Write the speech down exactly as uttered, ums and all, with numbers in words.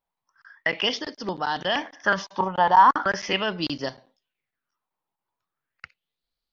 Aquesta trobada trastornarà la seva vida.